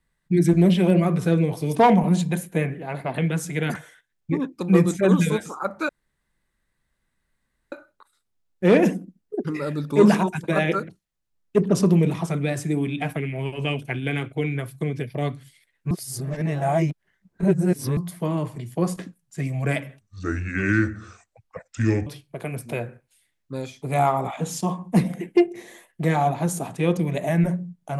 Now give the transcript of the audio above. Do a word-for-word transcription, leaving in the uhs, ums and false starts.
ما سيبناش غير معاد بسببنا مخصوص، طبعا ما رحناش الدرس تاني يعني، احنا رايحين بس كده ن- طب ما قابلتوش نتسلى صدفة بس. حتى؟ ايه؟ ما ايه اللي قابلتوش حصل صدفة بقى؟ حتى؟ ايه التصادم اللي حصل بقى يا سيدي واللي قفل الموضوع ده وخلانا كنا في قمه الاحراج؟ بص انا العين زي صدفه في الفصل زي مراقب، زي ايه؟ احتياطي مكان استاذ، ماشي. جاي على حصه جاي على حصه احتياطي ولقانا انا